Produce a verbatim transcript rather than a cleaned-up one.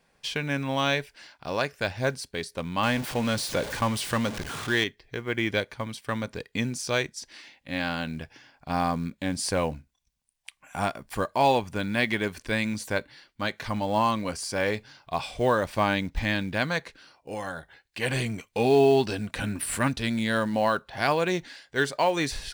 in life. I like the headspace, the mindfulness that comes from it, the creativity that comes from it, the insights, and um, and so uh, for all of the negative things that might come along with, say, a horrifying pandemic or getting old and confronting your mortality, there's all these